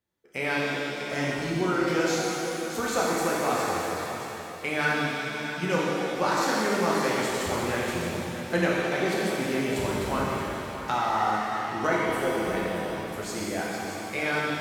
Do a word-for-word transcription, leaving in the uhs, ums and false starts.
And and we were just first off, it's like Las Vegas. And, you know, last time we were in Las Vegas was twenty nineteen. Uh, no, I guess it was the beginning of twenty twenty. Uh, right before we went for C E S. And